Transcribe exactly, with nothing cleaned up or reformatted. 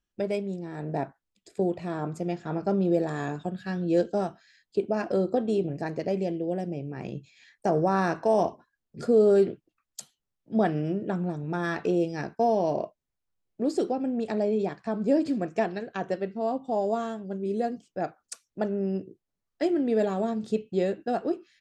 ไม่ได้มีงานแบบ full time ใช่ไหมคะมันก็มีเวลาค่อนข้างเยอะก็คิดว่าเออก็ดีเหมือนกันจะได้เรียนรู้อะไรใหม่ๆแต่ว่าก็คือเหมือนหลังๆมาเองอ่ะก็รู้สึกว่ามันมีอะไรอยากทำเยอะอยู่เหมือนกันนั่นอาจจะเป็นเพราะว่าพอว่างมันมีเรื่องแบบมันเอ้ยมันมีเวลาว่างคิดเยอะก็แบบอุ๊ย